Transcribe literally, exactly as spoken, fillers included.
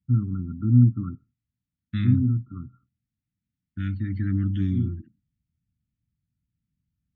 الأغنية بين لايف بين لايف كده كده برضو